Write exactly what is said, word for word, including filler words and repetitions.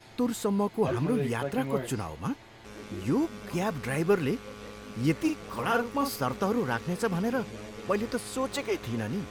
चित्तुरसम्मको हाम्रो यात्राको चुनावमा यो क्याब ड्राइभरले यति कडा रूपमा सर्तहरू राख्नेछ भनेर मैले त सोचेकै थिइनँ नि।